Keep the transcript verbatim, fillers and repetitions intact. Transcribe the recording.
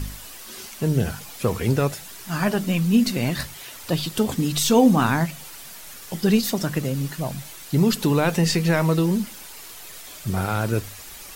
En uh, zo ging dat. Maar dat neemt niet weg dat je toch niet zomaar op de Rietveld Academie kwam. Je moest toelatingsexamen doen. Maar dat